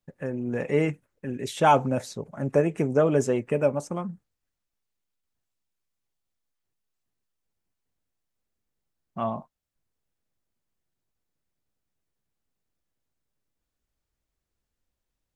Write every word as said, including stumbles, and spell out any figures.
الايه الشعب نفسه. انت ليك في دولة زي كده مثلا؟ اه.